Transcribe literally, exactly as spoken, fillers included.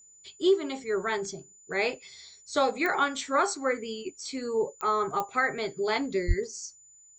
even if you're renting, right? So if you're untrustworthy to um, apartment lenders,